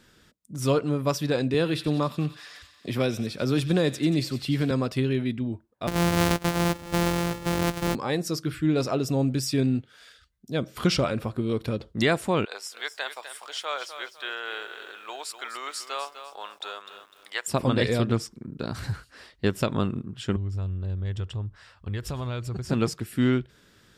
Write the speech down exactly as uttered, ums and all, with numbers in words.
sollten wir was wieder in der Richtung machen? Ich weiß es nicht. Also ich bin ja jetzt eh nicht so tief in der Materie wie du. Aber um eins das Gefühl, dass alles noch ein bisschen ja, frischer einfach gewirkt hat. Ja, voll. Es wirkte einfach frischer, es wirkte losgelöster und ähm, jetzt hat man echt so das, da, jetzt hat man, schöne Grüße an äh, Major Tom, und jetzt hat man halt so ein bisschen das Gefühl,